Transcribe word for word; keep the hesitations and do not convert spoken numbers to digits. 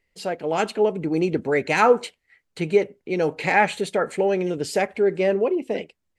psychological of it? Do we need to break out to get, you know, cash to start flowing into the sector again? What do you think?